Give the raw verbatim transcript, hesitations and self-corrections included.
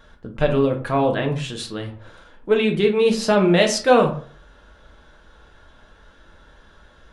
The peddler called anxiously, "Will you give me some mescal?"